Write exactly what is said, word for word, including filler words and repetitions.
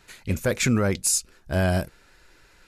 infection rates, uh,